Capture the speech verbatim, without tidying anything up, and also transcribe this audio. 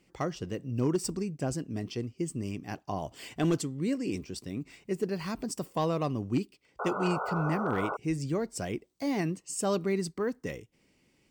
parsha that noticeably doesn't mention his name at all. And what's really interesting is that it happens to fall out on the week that we commemorate his yortzeit and celebrate his birthday.